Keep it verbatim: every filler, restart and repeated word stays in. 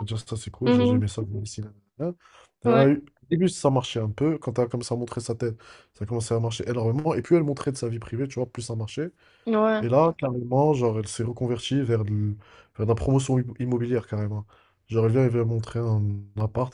Déjà, ça, c'est cool. J'ai Mhm. aimé ça ici. Nanana. Euh, Ouais. Au début, ça marchait un peu. Quand elle a commencé à montrer sa tête, ça a commencé à marcher énormément. Et puis, elle montrait de sa vie privée, tu vois, plus ça marchait. Ouais. Et là, carrément, genre, elle s'est reconvertie vers, de, vers de la promotion im- immobilière, carrément. Genre, elle vient, elle vient montrer un appart.